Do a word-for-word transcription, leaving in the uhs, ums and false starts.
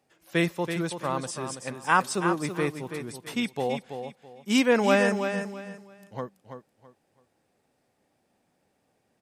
faithful to his promises, and absolutely faithful to his people, even when, or, or